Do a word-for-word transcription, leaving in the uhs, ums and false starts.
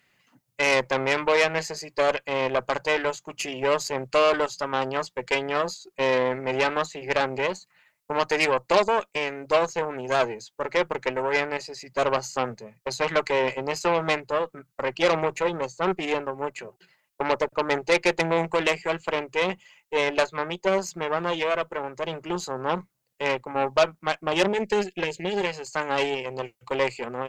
Eh, también voy a necesitar eh, la parte de los cuchillos en todos los tamaños, pequeños, eh, medianos y grandes. Como te digo, todo en doce unidades. ¿Por qué? Porque lo voy a necesitar bastante. Eso es lo que en este momento requiero mucho y me están pidiendo mucho. Como te comenté que tengo un colegio al frente, eh, las mamitas me van a llegar a preguntar incluso, ¿no? Eh, como va- ma- mayormente las madres están ahí en el colegio, ¿no?